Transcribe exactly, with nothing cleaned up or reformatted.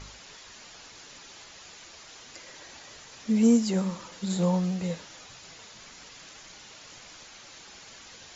видео зомби